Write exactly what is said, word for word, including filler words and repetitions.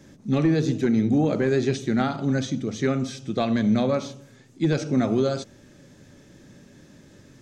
No li desitjo a ningú haver de gestionar unes situacions totalment noves i desconegudes